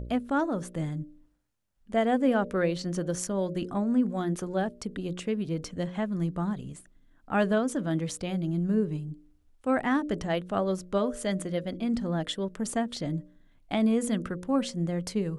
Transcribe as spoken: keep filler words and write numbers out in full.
It follows, then, that of the operations of the soul, the only ones left to be attributed to the heavenly bodies are those of understanding and moving. For appetite follows both sensitive and intellectual perception, and is in proportion thereto.